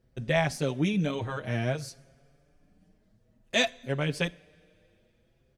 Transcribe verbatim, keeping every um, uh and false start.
Hadassah, we know her as, eh, everybody say,